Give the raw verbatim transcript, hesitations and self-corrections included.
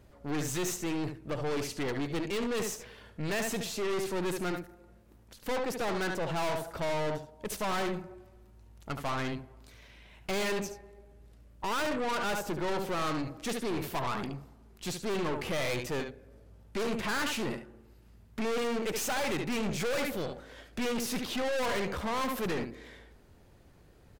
resisting the Holy Spirit. We've been in this message series for this month focused on mental health called It's Fine, I'm Fine. And I want us to go from just being fine, just being okay, to being passionate, being excited, being joyful, being secure and confident,